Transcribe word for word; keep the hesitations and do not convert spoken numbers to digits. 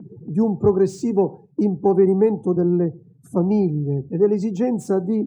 di un progressivo impoverimento delle famiglie e dell'esigenza di